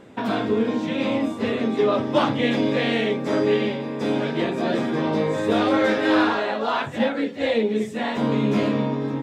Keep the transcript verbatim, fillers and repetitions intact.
My blue jeans didn't do a fucking thing for me. I guess I was sober night. I watched everything you sent me.